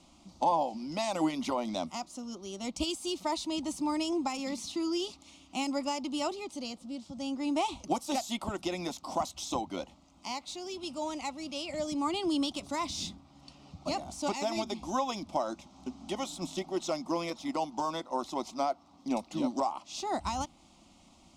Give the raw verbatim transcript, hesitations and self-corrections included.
Oh, man, are we enjoying them. Absolutely. They're tasty, fresh made this morning by yours truly, and we're glad to be out here today. It's a beautiful day in Green Bay. What's the secret of getting this crust so good? Actually, we go in every day, early morning, we make it fresh. Oh, yep. Yeah. So but then with the grilling part, give us some secrets on grilling it so you don't burn it or so it's not, you know, too yep. raw. Sure. I like